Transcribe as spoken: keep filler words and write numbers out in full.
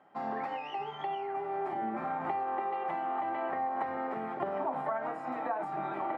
Come on, Fran, let's see you dancing a little bit.